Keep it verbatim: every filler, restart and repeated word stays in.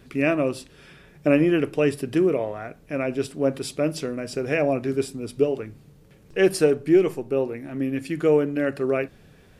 pianos, and I needed a place to do it all at. And I just went to Spencer and I said, hey, I want to do this in this building. It's a beautiful building. I mean, if you go in there at the right,